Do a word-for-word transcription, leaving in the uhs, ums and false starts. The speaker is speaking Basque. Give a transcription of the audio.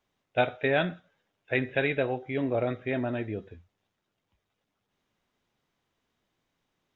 Tartean, zaintzari dagokion garrantzia eman nahi diote.